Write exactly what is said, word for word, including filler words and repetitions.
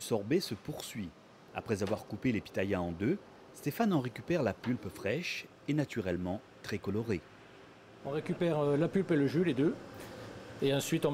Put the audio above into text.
Sorbet se poursuit. Après avoir coupé les pitayas en deux, Stéphane en récupère la pulpe fraîche et naturellement très colorée. On récupère la pulpe et le jus, les deux, et ensuite on